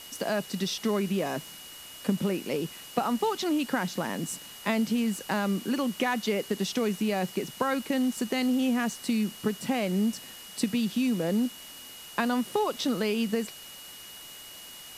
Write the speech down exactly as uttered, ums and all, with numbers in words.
the Earth to destroy the Earth completely. But unfortunately, he crash lands, and his um, little gadget that destroys the Earth gets broken. So then he has to pretend to be human. And unfortunately, there's